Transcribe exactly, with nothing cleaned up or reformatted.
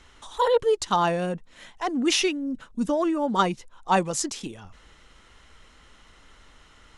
horribly tired, and wishing with all your might I wasn't here."